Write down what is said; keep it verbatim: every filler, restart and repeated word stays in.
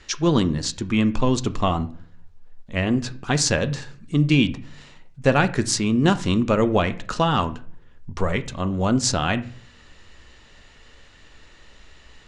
willingness to be imposed upon. And I said, indeed, that I could see nothing but a white cloud, bright on one side